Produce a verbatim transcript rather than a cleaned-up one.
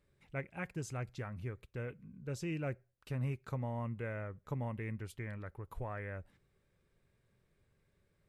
like actors like Jang Hyuk, the, does he like can he command uh, command the industry and like require